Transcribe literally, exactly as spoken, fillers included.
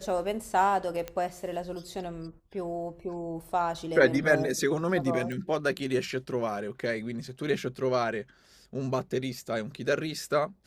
ci avevo pensato che può essere la soluzione più, più facile Cioè, per dipende, secondo me questa dipende cosa. un po' da chi riesci a trovare, ok? Quindi se tu riesci a trovare un batterista e un chitarrista,